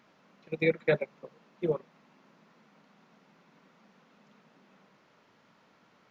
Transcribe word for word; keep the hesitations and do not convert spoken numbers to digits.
সেটা দিকে একটু খেয়াল রাখতে হবে। কি বলো?